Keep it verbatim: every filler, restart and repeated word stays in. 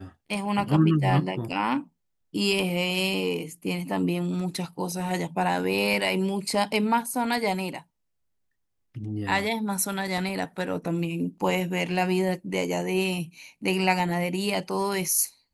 Es una No, no, capital de no. acá y es, tienes también muchas cosas allá para ver. Hay mucha, es más zona llanera. Ya. Allá es más zona llanera, pero también puedes ver la vida de allá de, de la ganadería, todo eso.